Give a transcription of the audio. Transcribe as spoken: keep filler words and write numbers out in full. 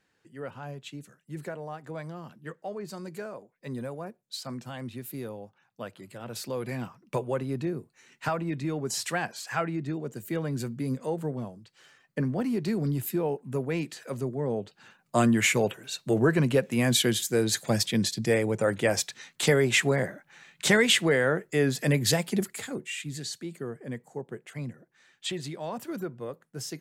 You're a high achiever. You've got a lot going on. You're always on the go. And you know what? Sometimes you feel like you got to slow down. But what do you do? How do you deal with stress? How do you deal with the feelings of being overwhelmed? And what do you do when you feel the weight of the world on your shoulders? Well, we're going to get the answers to those questions today with our guest, Kari Schwer. Kari Schwer is an executive coach. She's a speaker and a corporate trainer. She's the author of the book, The